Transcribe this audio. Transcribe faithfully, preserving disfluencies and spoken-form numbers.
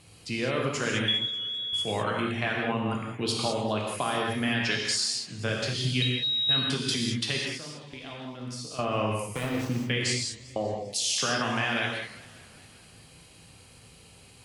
idea of a trading floor. He had one that was called like Five Magics, that he attempted to take some of the elements of fantasy-based Stratomatic